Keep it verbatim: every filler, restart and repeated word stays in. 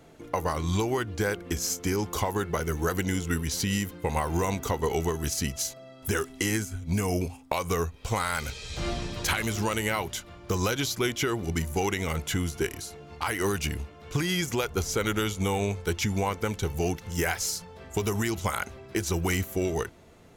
of our lower debt is still covered by the revenues we receive from our rum cover over receipts. There is no other plan. Time is running out. The legislature will be voting on Tuesdays. I urge you, please let the senators know that you want them to vote yes for the real plan. It's a way forward.